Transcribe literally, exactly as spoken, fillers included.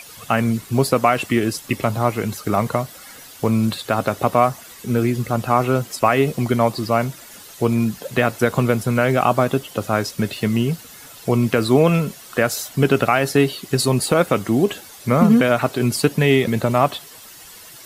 Ein Musterbeispiel ist die Plantage in Sri Lanka. Und da hat der Papa eine Riesenplantage, zwei, um genau zu sein. Und der hat sehr konventionell gearbeitet, das heißt mit Chemie. Und der Sohn, der ist Mitte dreißig, ist so ein Surfer-Dude. Ne? Mhm. Der hat in Sydney im Internat